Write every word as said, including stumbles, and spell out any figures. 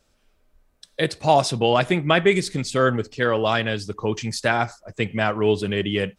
It's possible. I think my biggest concern with Carolina is the coaching staff. I think Matt Rule's an idiot.